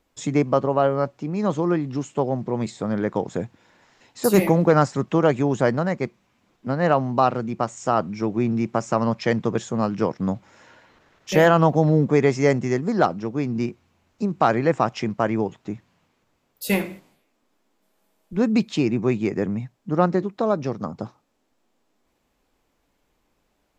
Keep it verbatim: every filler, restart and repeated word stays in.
si debba trovare un attimino solo il giusto compromesso nelle cose. So che Sì. comunque è una struttura chiusa e non è che non era un bar di passaggio, quindi passavano cento persone al giorno. Sì. C'erano comunque i residenti del villaggio, quindi impari le facce, impari i volti. Sì. Due bicchieri puoi chiedermi durante tutta la giornata.